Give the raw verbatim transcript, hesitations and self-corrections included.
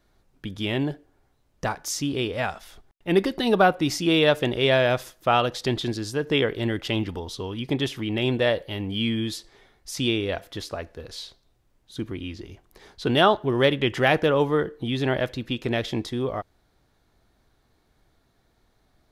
begin dot C A F. And the good thing about the C A F and A I F file extensions is that they are interchangeable. So you can just rename that and use C A F just like this. Super easy. So now we're ready to drag that over using our F T P connection to our